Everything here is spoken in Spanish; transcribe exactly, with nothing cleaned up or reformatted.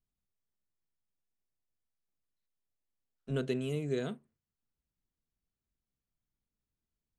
No tenía idea.